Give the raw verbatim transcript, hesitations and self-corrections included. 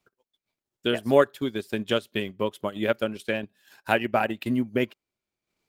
There's yes. more to this than just being book smart. You have to understand how your body, can you make